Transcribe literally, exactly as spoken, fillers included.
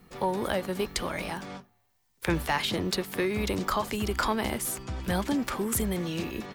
all over Victoria. From fashion to food and coffee to commerce, Melbourne pulls in the new.